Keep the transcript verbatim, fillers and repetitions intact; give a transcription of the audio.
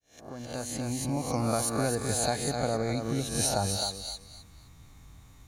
Cuenta asimismo con báscula de pesaje para vehículos pesados.